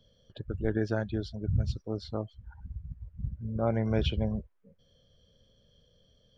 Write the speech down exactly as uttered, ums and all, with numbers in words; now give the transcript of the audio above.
typically designed using the principles of non-imagining.